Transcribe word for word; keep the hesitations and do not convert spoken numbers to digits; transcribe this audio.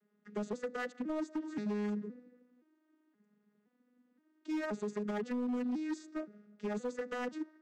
da sociedade que nós estamos vivendo, que é a sociedade humanista, que é a sociedade